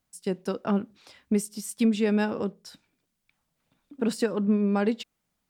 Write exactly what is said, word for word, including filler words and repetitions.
To, a my s tím žijeme od prostě od malička.